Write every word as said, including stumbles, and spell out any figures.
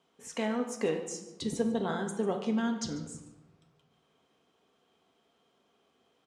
Scaled skirts to symbolize the Rocky Mountains.